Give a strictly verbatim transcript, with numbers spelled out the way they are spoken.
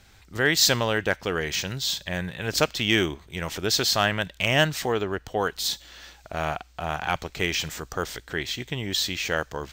Very similar declarations, and, and it's up to you, you know, for this assignment and for the reports uh, uh, application for Perfect Crease. You can use C Sharp or,